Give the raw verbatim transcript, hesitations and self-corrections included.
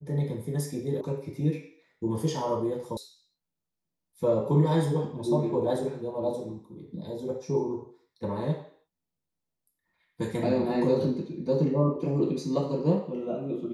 تانية كان في ناس كتير أوقات كتير وما فيش عربيات خاصة، فكله عايز يروح مصالحه واللي عايز يروح الجامعة واللي عايز يروح اللي عايز يروح شغله، أنت معايا؟ أيوه فكان معاك، دوّة كنت أنت دوّة اللي هو بتروحوا بالأتوبيس الأخضر ده والّا أنهي أتوبيس؟